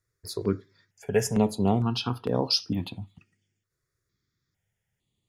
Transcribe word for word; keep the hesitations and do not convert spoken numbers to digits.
zurück, für dessen Nationalmannschaft er auch spielte.